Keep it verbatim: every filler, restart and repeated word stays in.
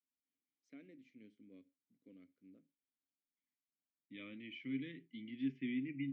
Sen ne düşünüyorsun bu, bu konu hakkında? Yani şöyle İngilizce seviyeni bil